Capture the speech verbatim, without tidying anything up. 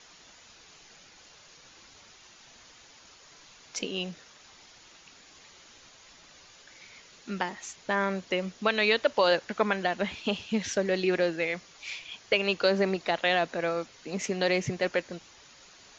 Sí, bastante. Bueno, yo te puedo recomendar solo libros de técnicos de mi carrera, pero si no eres intérprete,